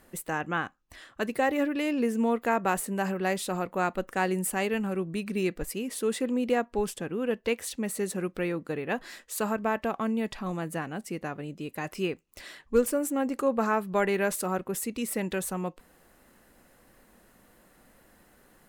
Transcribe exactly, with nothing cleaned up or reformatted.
विस्तारमा अधिकारीहरूले लिजमोरका बासिन्दाहरूलाई शहरको आपतकालीन साइरनहरू बिग्रिएपछि सोसियल मिडिया पोस्टहरू र टेक्स्ट मेसेजहरू प्रयोग गरेर शहरबाट अन्य ठाउँमा जान चेतावनी दिएका थिए। विल्सन्स नदीको बहाव बढेर शहरको सिटी सेन्टरसम्म